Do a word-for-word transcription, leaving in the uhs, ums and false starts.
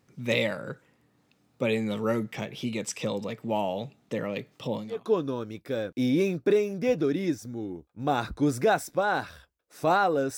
there, but in the road cut, he gets killed, like, while they're, like, pulling up. Econômica e empreendedorismo. Marcos Gaspar. Falas